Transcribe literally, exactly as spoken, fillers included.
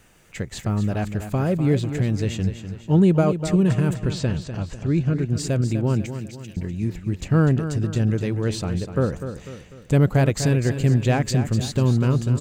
Trix found that after five years of transition, only about two point five percent of three hundred seventy-one transgender youth returned to the gender they were assigned at birth. Democratic Senator Kim Jackson from Stone Mountain